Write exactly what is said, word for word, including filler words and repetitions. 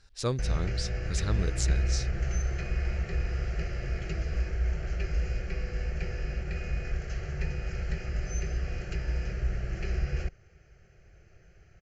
Sometimes, as Hamlet says,